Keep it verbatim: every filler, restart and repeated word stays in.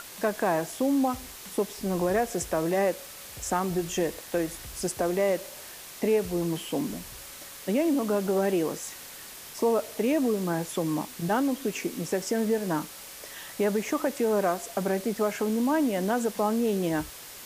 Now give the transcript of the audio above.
какая сумма, собственно говоря, составляет сам бюджет, то есть составляет требуемую сумму. Но я немного оговорилась. Слово «требуемая сумма» в данном случае не совсем верна. Я бы еще хотела раз обратить ваше внимание на заполнение